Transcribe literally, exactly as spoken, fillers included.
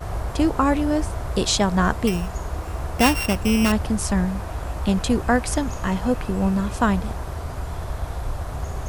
Too arduous it shall not be. That shall be my concern, and too irksome I hope you will not find it.